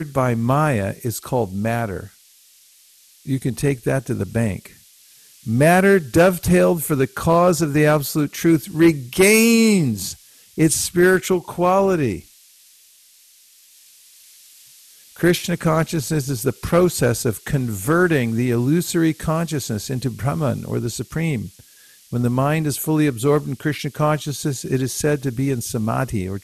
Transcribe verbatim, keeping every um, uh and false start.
by Maya is called matter. You can take that to the bank. Matter dovetailed for the cause of the absolute truth regains its spiritual quality. Krishna consciousness is the process of converting the illusory consciousness into Brahman, or the Supreme. When the mind is fully absorbed in Krishna consciousness, it is said to be in samadhi, or